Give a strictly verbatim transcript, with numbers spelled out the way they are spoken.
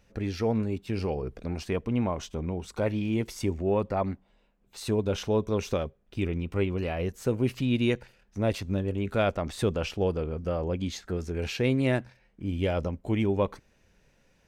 напряженный и тяжелый, потому что я понимал, что, ну, скорее всего, там все дошло, потому что Кира не проявляется в эфире, значит, наверняка там все дошло до, до логического завершения, и я там курил в окно.